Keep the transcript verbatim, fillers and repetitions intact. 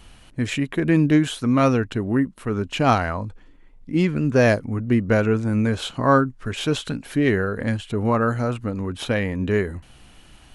If she could induce the mother to weep for the child, even that would be better than this hard, persistent fear as to what her husband would say and do.